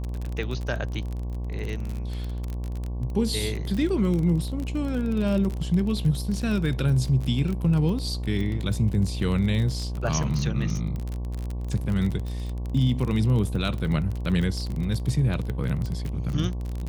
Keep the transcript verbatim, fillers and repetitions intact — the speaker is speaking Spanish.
te gusta a ti? Eh, pues eh, te digo, me, me gustó mucho la locución de voz, me gusta esa de transmitir con la voz, que las intenciones, las um, emociones. Exactamente. Y por lo mismo me gusta el arte. Bueno, también es una especie de arte, podríamos decirlo también. Uh-huh.